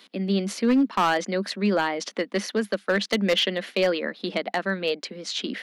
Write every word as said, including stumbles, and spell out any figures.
In the ensuing pause, Noakes realized that this was the first admission of failure he had ever made to his chief.